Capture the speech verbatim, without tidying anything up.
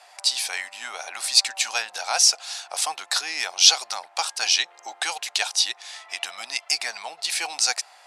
A eu lieu à l'Office culturel d'Arras afin de créer un jardin partagé au cœur du quartier et de mener également différentes activités.